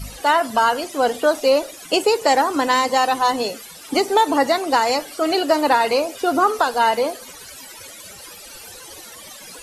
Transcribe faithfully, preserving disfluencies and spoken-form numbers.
लगातार बाईस वर्षों से इसी तरह मनाया जा रहा है, जिसमें भजन गायक सुनील गंगराड़े, शुभम पगारे,